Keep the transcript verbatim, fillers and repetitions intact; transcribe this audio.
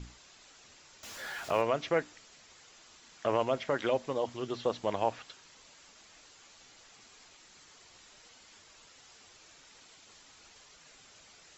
Aber manchmal, aber manchmal glaubt man auch nur das, was man hofft.